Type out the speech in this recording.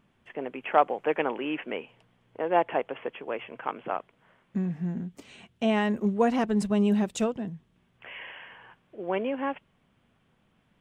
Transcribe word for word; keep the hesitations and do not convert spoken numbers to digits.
it's going to be trouble. They're going to leave me. You know, that type of situation comes up. Mm-hmm. And what happens when you have children? When you have